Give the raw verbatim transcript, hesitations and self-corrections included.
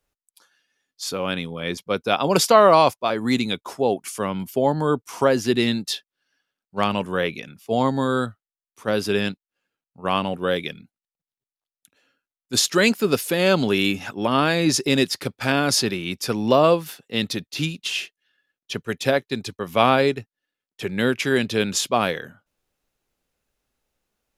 So anyways, but uh, I want to start off by reading a quote from former President Ronald Reagan. Former President Ronald Reagan. The strength of the family lies in its capacity to love and to teach, to protect and to provide, to nurture and to inspire.